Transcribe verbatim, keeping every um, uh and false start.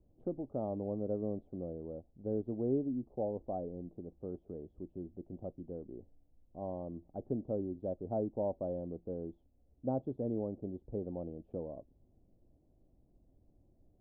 Triple Crown, the one that everyone's familiar with, there's a way that you qualify into the first race, which is the Kentucky Derby. Um, I couldn't tell you exactly how you qualify in, but there's not just anyone can just pay the money and show up.